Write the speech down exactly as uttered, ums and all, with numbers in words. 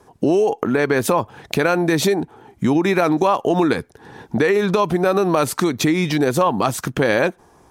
오랩에서 계란 대신 요리란과 오믈렛, 내일 더 빛나는 마스크 제이준에서 마스크팩,